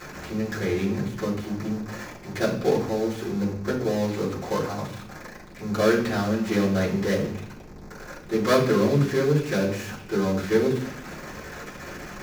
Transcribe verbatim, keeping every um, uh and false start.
penetrating and blood-keeping, and kept bullet holes in the brick walls of the courthouse, and guarded town and jail night and day. They brought their own fearless judge, their own fearless